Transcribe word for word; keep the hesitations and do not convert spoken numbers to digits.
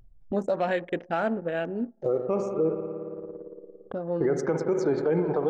Muss aber halt getan werden. Äh, Fast, äh, Darum. ganz, ganz kurz, wenn ich rein